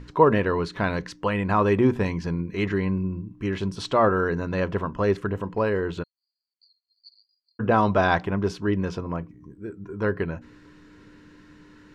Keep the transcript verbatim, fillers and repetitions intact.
The coordinator was kind of explaining how they do things, and Adrian Peterson's a starter, and then they have different plays for different players. And down back, and I'm just reading this, and I'm like, they're gonna